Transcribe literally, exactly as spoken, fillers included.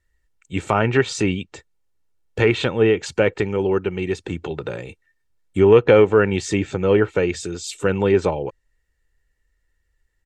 You find your seat, patiently expecting the Lord to meet his people today. You look over and you see familiar faces, friendly as always.